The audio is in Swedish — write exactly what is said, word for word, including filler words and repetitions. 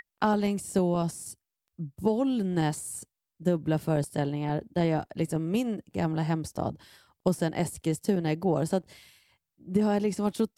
Alingsås, Bollnäs dubbla föreställningar där jag liksom min gamla hemstad och sen Eskilstuna igår. Så att det har liksom varit så